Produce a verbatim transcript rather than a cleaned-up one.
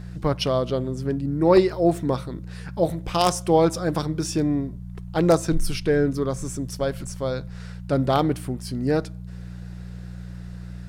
Superchargern, also wenn die neu aufmachen, auch ein paar Stalls einfach ein bisschen anders hinzustellen, sodass es im Zweifelsfall dann damit funktioniert.